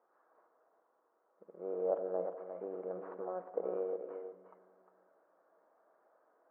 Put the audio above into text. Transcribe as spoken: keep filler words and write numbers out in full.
Верность фильм смотреть.